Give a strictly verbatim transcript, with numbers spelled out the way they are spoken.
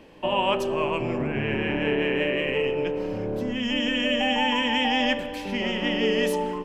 Autumn rain, deep peace.